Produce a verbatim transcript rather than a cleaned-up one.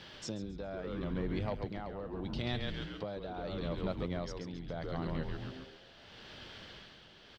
and uh, you know, maybe helping out wherever we can, but uh, you know, if nothing else, getting you back on here.